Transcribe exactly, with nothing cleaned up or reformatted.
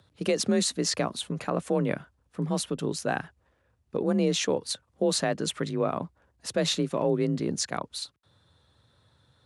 He gets most of his scouts from California, from hospitals there. But when he is shot, horsehair does pretty well, especially for old Indian scalps.